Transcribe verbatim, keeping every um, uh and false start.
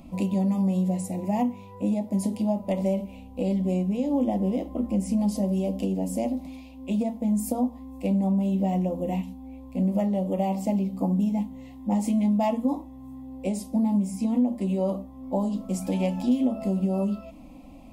que yo no me iba a salvar. Ella pensó que iba a perder el bebé o la bebé porque en sí no sabía qué iba a hacer. Ella pensó que no me iba a lograr, que no iba a lograr salir con vida. Mas, sin embargo, es una misión lo que yo hoy estoy aquí, lo que yo hoy